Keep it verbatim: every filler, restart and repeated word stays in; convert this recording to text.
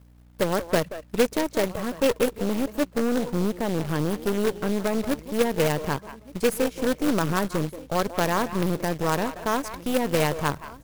तौर पर ऋचा चड्ढा को एक महत्वपूर्ण भूमिका निभाने के लिए अनुबंधित किया गया था, जिसे श्रुति महाजन और पराग मेहता द्वारा कास्ट किया गया था।